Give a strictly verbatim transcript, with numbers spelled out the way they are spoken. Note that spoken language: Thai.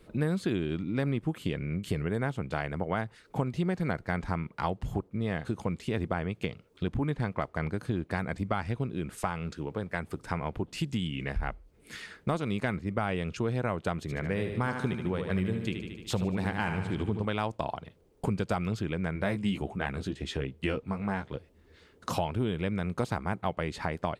ในหนังสือเล่มนี้ผู้เขียนเขียนไว้ได้น่าสนใจนะบอกว่าคนที่ไม่ถนัดการทำ output เนี่ยคือคนที่อธิบายไม่เก่งหรือพูดในทางกลับกันก็คือการอธิบายให้คนอื่นฟังถือว่าเป็นการฝึกทำ output ที่ดีนะครับนอกจากนี้การอธิบายยังช่วยให้เราจำสิ่งนั้นได้มากขึ้นอีกด้วยอันนี้เรื่องจริงสมมุตินะฮะอ่านหนังสือแล้วคุณต้องไปเล่าต่อเนี่ยคุณจะจำหนังสือเล่มนั้นได้ดีกว่าคุณอ่านหนังสือเฉยๆเยอะมากๆเลยของที่อยู่ในเล่มนั้นก็สามารถเอาไปใช้ต่อ